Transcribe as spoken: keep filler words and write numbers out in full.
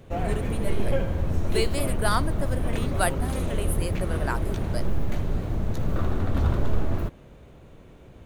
உறுப்பினர்கள் வெவ்வேறு கிராமத்தவர்களின் வட்டாரங்களை சேர்ந்தவர்களாக இருப்பர்.